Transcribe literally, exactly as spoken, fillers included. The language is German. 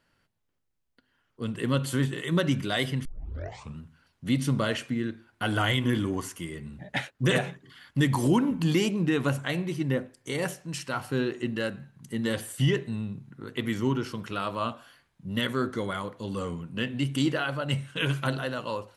Und immer, zwisch- immer die gleichen Wochen, wie zum Beispiel alleine losgehen. Ja, Eine grundlegende, was eigentlich in der ersten Staffel, in der, in der vierten Episode schon klar war, never go out alone. Ne? Nicht, geh da einfach nicht alleine raus.